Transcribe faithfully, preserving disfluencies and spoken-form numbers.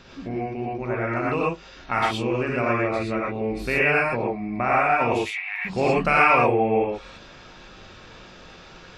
Hablando a su orden la va con cera, con va o corta o